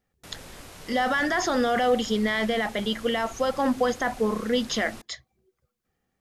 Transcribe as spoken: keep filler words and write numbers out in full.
La banda sonora original de la película fue compuesta por Richard.